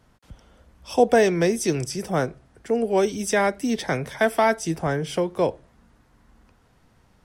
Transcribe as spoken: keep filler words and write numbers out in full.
后被美景集团中国一家地产开发集团收购。